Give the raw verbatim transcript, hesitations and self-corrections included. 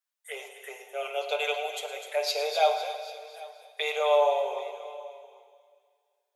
Este, no, no tolero mucho la instancia del aula, pero